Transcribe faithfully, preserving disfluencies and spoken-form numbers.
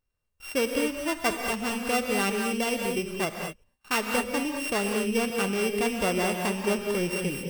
চতুৰ্থ সপ্তাহান্তত ৰামলীলাই বিদেশত সাত দশমিক ছয় মিলিয়ন আমেৰিকান ডলাৰ সংগ্ৰহ কৰিছিল।